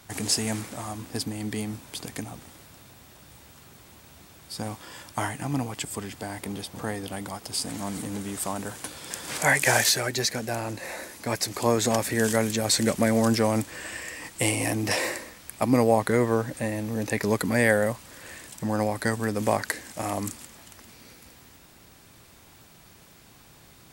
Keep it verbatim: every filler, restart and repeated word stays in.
I can see him, um, his main beam sticking up. So, alright, I'm going to watch the footage back and just pray that I got this thing on in the viewfinder. Alright guys, so I just got done, got some clothes off here, got adjusted, got my orange on, and I'm going to walk over and we're going to take a look at my arrow, and we're going to walk over to the buck. Um,